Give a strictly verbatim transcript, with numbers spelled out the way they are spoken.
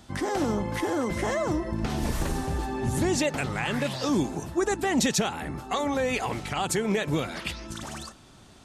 Cool, cool, cool. Visit the land of Ooh with Adventure Time, only on Cartoon Network.